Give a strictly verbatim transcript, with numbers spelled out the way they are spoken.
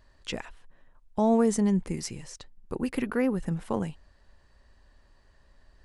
Jeff, always an enthusiast, but we could agree with him fully.